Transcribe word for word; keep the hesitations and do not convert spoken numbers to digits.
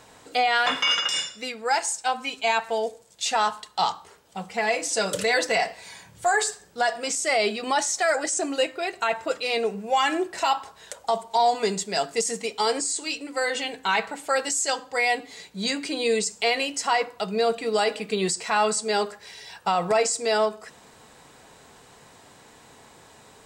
and the rest of the apple chopped up. Okay, so there's that. First, let me say, you must start with some liquid. I put in one cup of almond milk. This is the unsweetened version. I prefer the Silk brand. You can use any type of milk you like. You can use cow's milk, uh, rice milk.